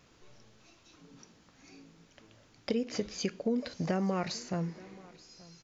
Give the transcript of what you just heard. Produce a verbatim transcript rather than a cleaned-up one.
тридцать секунд до марса